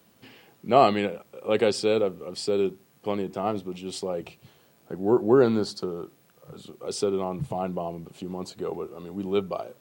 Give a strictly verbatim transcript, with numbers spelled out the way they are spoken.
No, I mean, like I said, I've, I've said it plenty of times, but just like, like we're we're in this to. I said it on Feinbaum a few months ago, but I mean, we live by it.